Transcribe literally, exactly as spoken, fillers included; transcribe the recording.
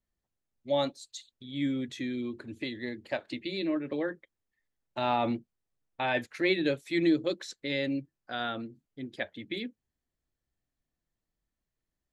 wants you to configure K E P T P in order to work. Um, I've created a few new hooks in um, in K E P T P.